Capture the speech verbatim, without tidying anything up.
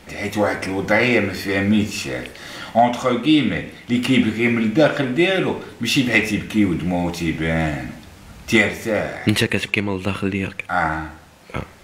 حيت الوضعيه ما فهميتش اونتر كيمي اللي كيبكي من الداخل ديالو ماشي بحال تيبكي ودموعو تيبان تيرتاح. انت كتبكي من الداخل ديالك؟ اه